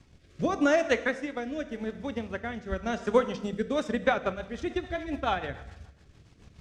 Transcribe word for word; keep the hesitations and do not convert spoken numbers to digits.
Вот на этой красивой ноте мы будем заканчивать наш сегодняшний видос. Ребята, напишите в комментариях,